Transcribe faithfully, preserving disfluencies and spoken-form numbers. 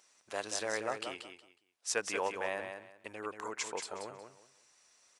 "That is very lucky," said the old man in a reproachful tone.